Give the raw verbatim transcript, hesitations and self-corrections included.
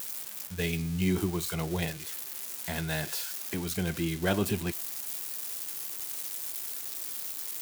they knew who was going to win, and that it was going to be relatively